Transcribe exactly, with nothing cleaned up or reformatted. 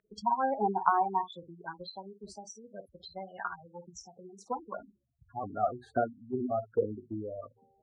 Taylor and I am actually the understudy for Ceci, but for today I will be stepping in as Gwendolyn. How nice. You're not going to be a